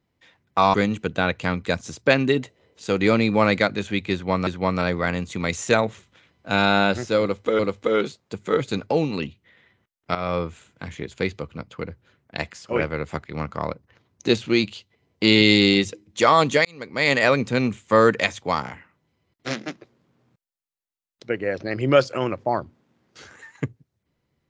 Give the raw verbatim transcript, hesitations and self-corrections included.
Orange, but that account got suspended. So the only one I got this week is one is one that I ran into myself. Uh, so the first, the first, the first and only of actually it's Facebook, not Twitter, X, whatever oh, yeah. the fuck you want to call it. This week is John Jane McMahon Ellington Ferd Esquire. Big ass name. He must own a farm.